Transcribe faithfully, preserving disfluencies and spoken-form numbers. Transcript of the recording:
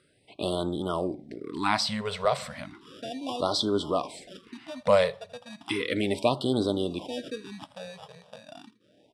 And, you know, last year was rough for him. Last year was rough. But, I mean, if that game is any indication...